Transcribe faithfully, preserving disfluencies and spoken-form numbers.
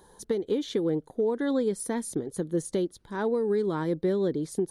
has been issuing quarterly assessments of the state's power reliability since